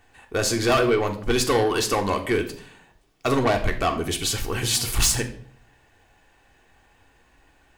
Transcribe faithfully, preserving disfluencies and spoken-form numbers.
That's exactly what he wanted, but it's still it's still not good. I don't know why I picked that movie specifically. It's just the first thing.